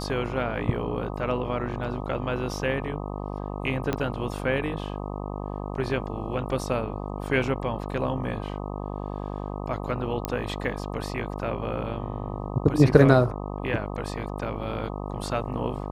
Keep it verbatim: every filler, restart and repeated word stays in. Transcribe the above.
aconteceu já eu estar a levar o ginásio um bocado mais a sério e entretanto vou de férias. Por exemplo, o ano passado fui ao Japão, fiquei lá um mês. Pá, quando eu voltei, esquece, parecia que estava... Parecia que treinado. Estava, yeah, parecia que estava começado de novo.